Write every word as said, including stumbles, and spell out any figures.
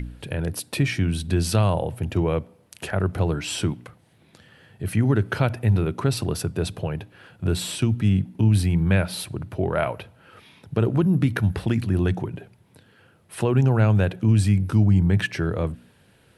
and its tissues dissolve into a caterpillar soup. If you were to cut into the chrysalis at this point, the soupy, oozy mess would pour out. But it wouldn't be completely liquid. Floating around that oozy, gooey mixture of